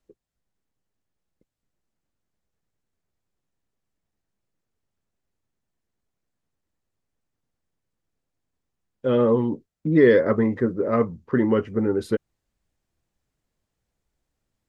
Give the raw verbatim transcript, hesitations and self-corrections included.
Um, yeah, I mean, because I've pretty much been in the same